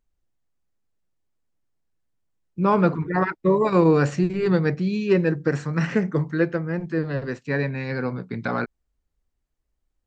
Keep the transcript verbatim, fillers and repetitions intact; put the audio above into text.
No, me compraba todo así, me metí en el personaje completamente, me vestía de negro, me pintaba